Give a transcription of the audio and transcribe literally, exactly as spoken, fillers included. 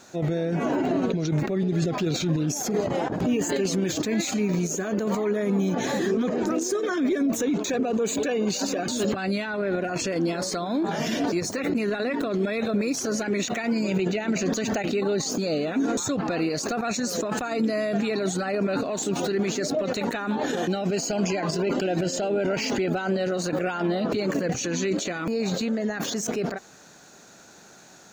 Może by powinny być na pierwszym miejscu. Jesteśmy szczęśliwi, zadowoleni. No co nam więcej trzeba do szczęścia? Wspaniałe wrażenia są. Jest tak niedaleko od mojego miejsca zamieszkania, nie wiedziałam, że coś takiego istnieje. Super jest. Towarzystwo fajne, wielu znajomych osób, z którymi się spotykam. Nowy Sącz jak zwykle wesoły, rozśpiewany, rozegrany. Piękne przeżycia. Jeździmy na wszystkie